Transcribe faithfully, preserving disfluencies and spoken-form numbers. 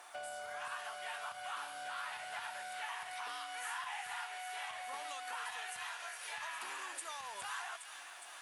Roller coasters.